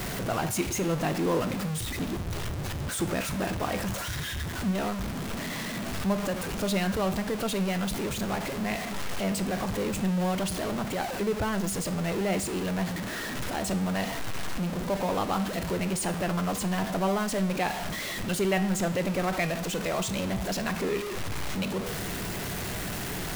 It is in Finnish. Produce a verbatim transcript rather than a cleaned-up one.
että silloin täytyy olla niinku super super paikat. Joo. Mutta tosiaan tuolta näkyy tosi hienosti just ne, vaikka ne ensipilakohtien just ne muodostelmat ja ylipäänsä se semmoinen yleisilme tai semmoinen niin kuin koko lava, että kuitenkin sieltä permannolta sä näet tavallaan sen, mikä, no silleen se on tietenkin rakennettu se teos niin, että se näkyy niin kuin